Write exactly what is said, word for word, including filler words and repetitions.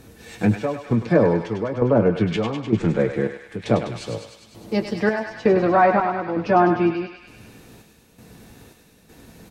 and felt compelled to write a letter to John Diefenbaker to tell him so. It's addressed to the Right Honorable John G.